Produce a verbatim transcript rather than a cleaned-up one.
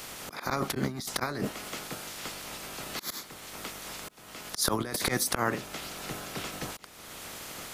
how to install it. So let's get started.